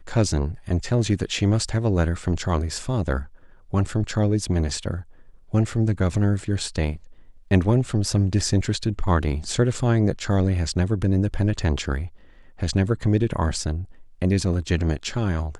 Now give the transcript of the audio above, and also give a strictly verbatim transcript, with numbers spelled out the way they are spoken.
cousin and tells you that she must have a letter from Charlie's father, one from Charlie's minister, one from the governor of your state, and one from some disinterested party certifying that Charlie has never been in the penitentiary, has never committed arson, and is a legitimate child,